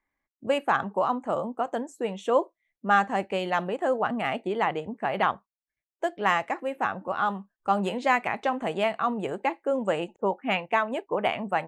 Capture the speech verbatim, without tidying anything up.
Vi phạm của ông Thưởng có tính xuyên suốt, mà thời kỳ làm bí thư Quảng Ngãi chỉ là điểm khởi động. Tức là các vi phạm của ông còn diễn ra cả trong thời gian ông giữ các cương vị thuộc hàng cao nhất của Đảng và